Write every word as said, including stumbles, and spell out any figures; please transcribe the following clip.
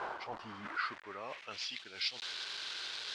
chantilly chocolat ainsi que la chantilly